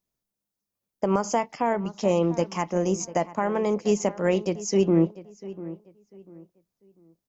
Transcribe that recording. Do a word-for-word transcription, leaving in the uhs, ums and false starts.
The massacre became the catalyst that permanently separated Sweden.